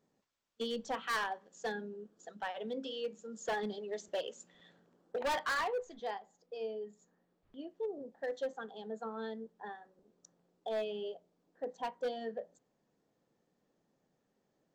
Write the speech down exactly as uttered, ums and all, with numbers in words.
need to have some some vitamin D, some sun in your space. What I would suggest is you can purchase on Amazon um, a protective